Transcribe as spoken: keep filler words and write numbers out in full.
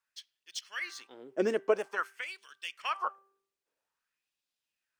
It's crazy. Mm-hmm. And then, if, but if they're favored, they cover.